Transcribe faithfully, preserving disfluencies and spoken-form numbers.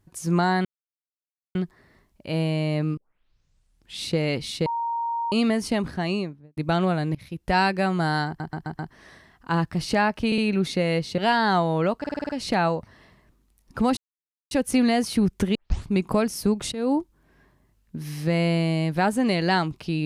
זמן שחיים איזשהם חיים. דיברנו על הנחיתה גם הקשה כאילו שרע או לא קשה, או כמו שיוצאים לאיזשהו טריפ מכל סוג שהוא, ואז זה נעלם, כי